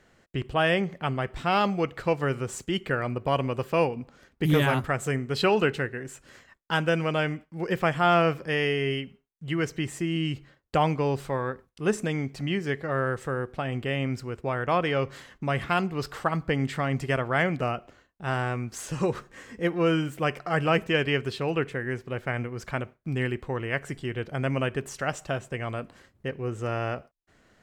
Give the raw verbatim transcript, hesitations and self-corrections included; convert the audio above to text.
be playing and my palm would cover the speaker on the bottom of the phone because yeah. I'm pressing the shoulder triggers. And then when I'm, if I have a U S B-C dongle for listening to music or for playing games with wired audio, my hand was cramping trying to get around that. Um, so it was like, I liked the idea of the shoulder triggers, but I found it was kind of nearly poorly executed. And then when I did stress testing on it, it was, uh,